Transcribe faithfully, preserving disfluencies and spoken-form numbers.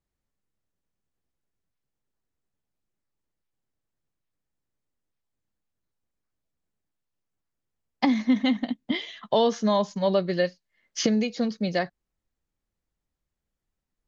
Olsun olsun olabilir. Şimdi hiç unutmayacak.